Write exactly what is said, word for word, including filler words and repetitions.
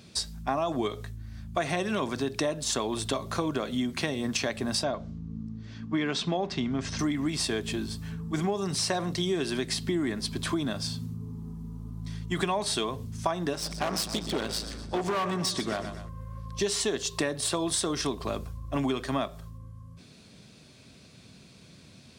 and our work by heading over to dead souls dot co dot U K and checking us out. We are a small team of three researchers with more than seventy years of experience between us. You can also find us and speak to us over on Instagram. Just search Dead Souls Social Club and we'll come up.